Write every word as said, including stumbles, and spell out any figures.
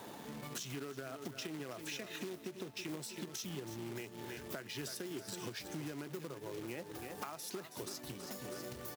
Příroda učinila všechny tyto činnosti příjemnými, takže se jich zhošťujeme dobrovolně a s lehkostí.